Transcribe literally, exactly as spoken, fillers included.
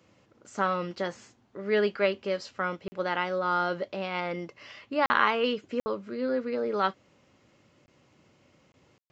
some just really great gifts from people that I love, and yeah, I feel really, really lucky